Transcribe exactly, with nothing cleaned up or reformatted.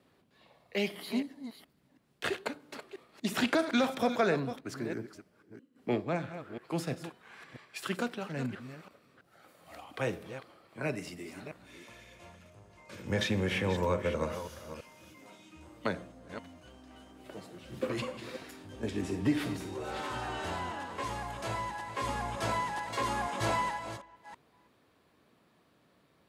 Et qui tricotent. Ils tricotent leur propre laine. Parce que, bon, voilà, concept. Ils tricotent leur laine. Alors après, il y en a des idées. Hein. Merci, monsieur, on vous rappellera. Ouais. Je pense que je suis pris. Là, je les ai défoncés.